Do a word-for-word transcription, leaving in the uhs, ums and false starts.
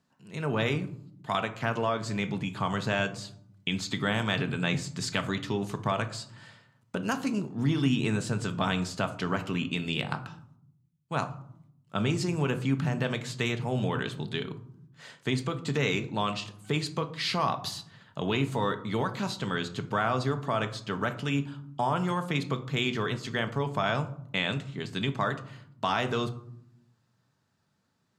In a way, product catalogs enabled e-commerce ads. Instagram added a nice discovery tool for products. But nothing really in the sense of buying stuff directly in the app. Well, amazing what a few pandemic stay-at-home orders will do. Facebook today launched Facebook Shops, a way for your customers to browse your products directly on your Facebook page or Instagram profile, and, here's the new part, buy those